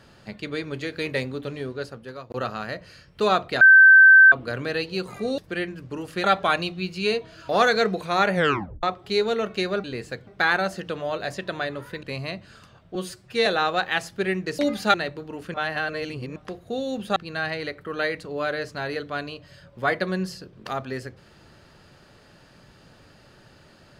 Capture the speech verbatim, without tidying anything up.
है कि भाई मुझे कहीं डेंगू तो नहीं होगा, सब जगह हो रहा है, तो आप क्या, आप घर में रहिए, खूब स्प्रिंट ब्रूफेरा पानी पीजिए, और अगर बुखार है आप केवल और केवल ले सकते पैरासिटामोल, एसिटामिनोफेन हैं, उसके अलावा एस्पिरिन, खूब सारा इबुप्रोफेन को खूब सा पीना है, इलेक्ट्रोलाइट्स, ओआरएस, नारियल पानी, विटामिन्स आप ले सकते।